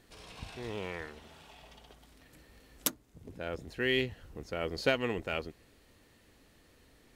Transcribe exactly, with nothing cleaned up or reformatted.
one thousand three, one thousand seven, one thousand.